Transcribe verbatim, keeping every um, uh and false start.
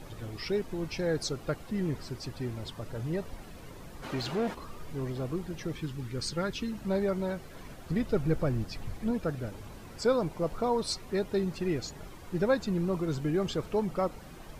для ушей получается. Тактильных соцсетей у нас пока нет. Facebook, я уже забыл для чего, Facebook для срачей, наверное. Twitter для политики, ну и так далее. В целом, Clubhouse это интересно. И давайте немного разберемся в том, как